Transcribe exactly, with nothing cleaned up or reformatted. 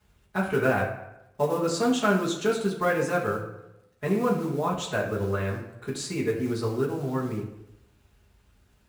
After that, although the sunshine was just as bright as ever, anyone who watched that little lamb could see that he was a little more meek.